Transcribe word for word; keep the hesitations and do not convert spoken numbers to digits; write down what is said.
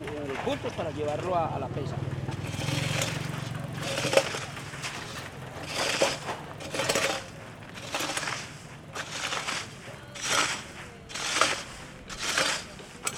Los puntos para llevarlo a, a la pesa.